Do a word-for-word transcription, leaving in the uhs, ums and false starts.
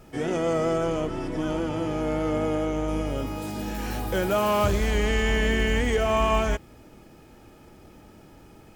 إلهي